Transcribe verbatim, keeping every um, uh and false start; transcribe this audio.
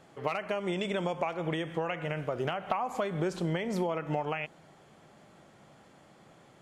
வணக்கம். இன்னைக்கு நம்ம பார்க்கக்கூடிய ப்ராடக்ட் என்னன்னு பார்த்தீங்கன்னா top five best men's wallet மாடலாம்